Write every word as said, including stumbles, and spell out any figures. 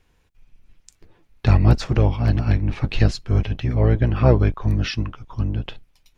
Damals wurde auch eine eigene Verkehrsbehörde, die Oregon Highway Commission, gegründet.